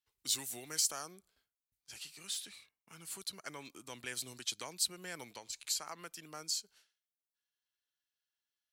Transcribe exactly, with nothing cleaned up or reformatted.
zo voor mij staan. Dan zeg ik rustig, een foto. En dan, dan blijven ze nog een beetje dansen met mij. En dan dans ik samen met die mensen.